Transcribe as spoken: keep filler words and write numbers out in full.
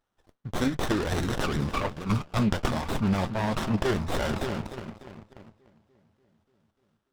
Due to a littering problem, underclassmen are barred from doing so.